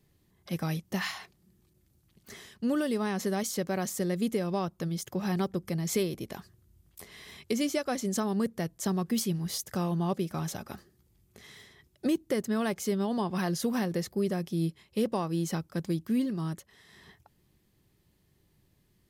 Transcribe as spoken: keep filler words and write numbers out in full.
ega aitäh. Mul oli vaja seda asja pärast selle video vaatamist kohe natukene seedida. Ja siis jagasin sama mõtet, sama küsimust ka oma abikaasaga. Mitte, et me oleksime omavahel suheldes kuidagi ebaviisakad või külmad,